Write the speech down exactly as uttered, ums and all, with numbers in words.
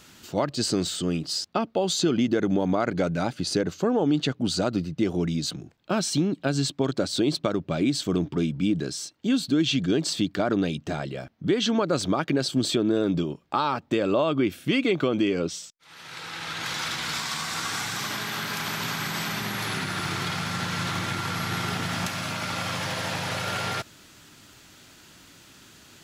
Fortes sanções após seu líder Muammar Gaddafi ser formalmente acusado de terrorismo. Assim, as exportações para o país foram proibidas e os dois gigantes ficaram na Itália. Veja uma das máquinas funcionando. Até logo e fiquem com Deus!